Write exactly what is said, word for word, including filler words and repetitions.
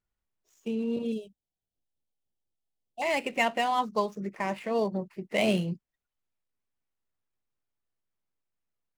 Sim. É, que tem até umas bolsas de cachorro que tem.